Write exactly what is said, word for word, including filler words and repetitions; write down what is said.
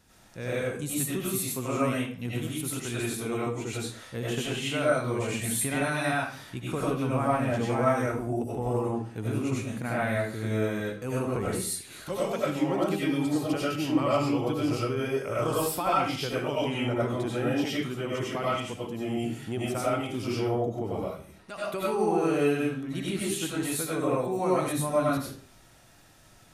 instytucji stworzonej w lipcu tysiąc dziewięćset czterdziestego roku przez Churchilla do właśnie wspierania i koordynowania działania ruchu oporu w różnych krajach europejskich. To był taki moment, kiedy Winston Churchill marzył o tym, żeby rozpalić ten ogień na kontynencie, który miał się palić pod tymi Niemcami, którzy ją okupowali. No, to był lipiec tysiąc dziewięćset czterdziestego roku, a więc moment